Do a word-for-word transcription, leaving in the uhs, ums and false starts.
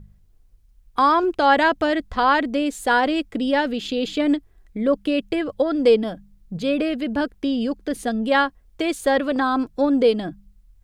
आमतौरा पर थाह्‌र दे सारे क्रियाविशेशण लोकेटिव होंदे न जेह्‌ड़े विभक्ती युक्त संज्ञा ते सर्वनाम होंदे न।